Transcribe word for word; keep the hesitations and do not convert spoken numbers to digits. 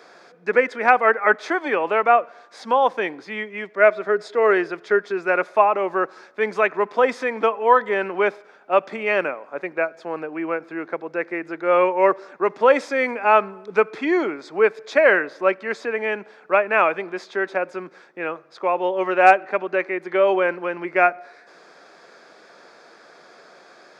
debates we have are, are trivial. They're about small things. You, you perhaps have heard stories of churches that have fought over things like replacing the organ with a piano. I think that's one that we went through a couple decades ago. Or replacing um, the pews with chairs like you're sitting in right now. I think this church had some, you know, squabble over that a couple decades ago when, when we got